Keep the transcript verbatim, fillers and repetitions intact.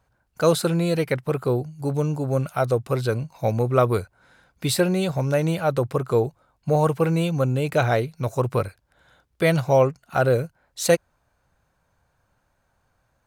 गावसोरनि रेकेटफोरखौ गुबुन गुबुन आदबफोरजों हमोब्लाबो, बिसोरनि हमनायनि आदबफोरखौ महरफोरनि मोन्नै गाहाय नखरफोर - पेनह'ल्ड आरो शेक